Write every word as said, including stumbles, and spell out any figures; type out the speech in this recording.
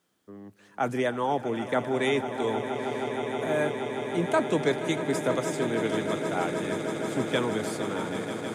Adrianopoli, Caporetto. Eh, intanto perché questa passione per le battaglie sul piano personale?